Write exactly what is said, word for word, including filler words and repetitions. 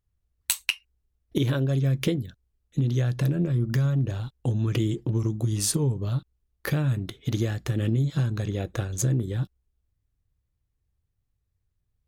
Ihanga rya Kenya niryatana na Uganda omuri burugwizooba kandi ryatana n'ihanga rya Tanzania